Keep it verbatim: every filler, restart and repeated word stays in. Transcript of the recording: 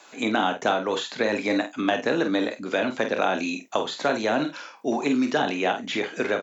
ingħata l-Australian Medal mill-Gvern Federali Awstraljan u l-midalja ġie